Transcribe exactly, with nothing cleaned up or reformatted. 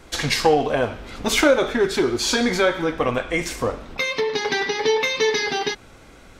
Controlled N. Let's try it up here too. The same exact lick, but on the eighth fret.